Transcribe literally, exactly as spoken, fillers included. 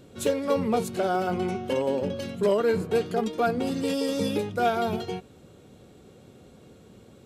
No más canto, flores de campanillita.